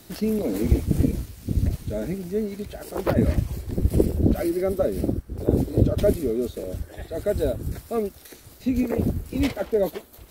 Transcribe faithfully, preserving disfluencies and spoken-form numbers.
생긴 이게 있어요. 자, 굉장히 이게 쫙 간다 이거. 쫙 이리 간다 이거. 자, 쫙까지 요요서. 쫙까지. 그럼 튀김이 이리 딱 돼갖고